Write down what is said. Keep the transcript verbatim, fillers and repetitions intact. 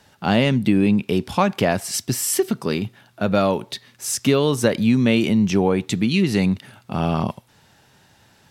I am doing a podcast specifically about skills that you may enjoy to be using uh,